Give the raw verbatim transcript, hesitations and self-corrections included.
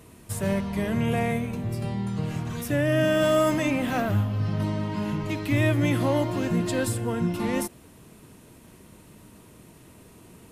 Second late, tell me how you give me hope with just one kiss.